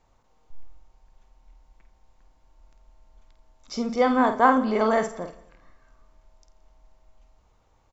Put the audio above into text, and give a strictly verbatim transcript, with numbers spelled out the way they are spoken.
чемпионат англии лестер